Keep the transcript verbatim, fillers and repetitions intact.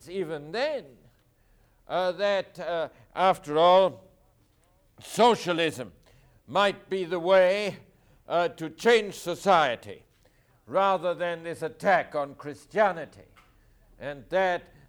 even then uh, that, uh, after all, socialism might be the way uh, to change society rather than this attack on Christianity, and that